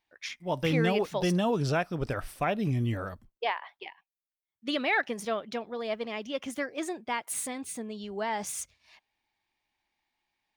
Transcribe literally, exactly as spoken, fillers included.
Well, they Period, know they stop. know exactly what they're fighting in Europe. Yeah, yeah. The Americans don't don't really have any idea because there isn't that sense in the U S